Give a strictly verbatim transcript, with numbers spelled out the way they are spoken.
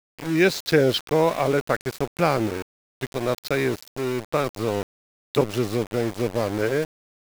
jest ciężko, ale takie są plany. Wykonawca jest bardzo dobrze zorganizowany